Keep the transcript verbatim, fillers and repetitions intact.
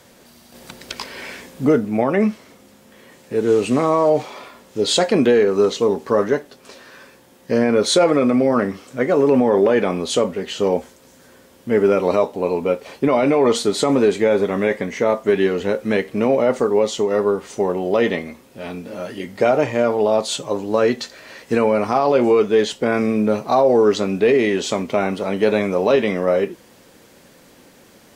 Good morning. It is now the second day of this little project, and it's seven in the morning. I got a little more light on the subject, so maybe that'll help a little bit. You know, I noticed that some of these guys that are making shop videos make no effort whatsoever for lighting, and uh, you gotta have lots of light. You know, in Hollywood they spend hours and days sometimes on getting the lighting right.